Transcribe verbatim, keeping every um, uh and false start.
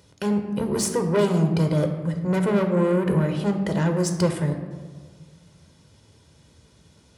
And it was the way you did it, with never a word or a hint that I was different.